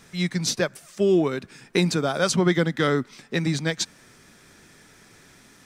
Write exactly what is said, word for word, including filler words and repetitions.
You can step forward into that. That's where we're going to go in these next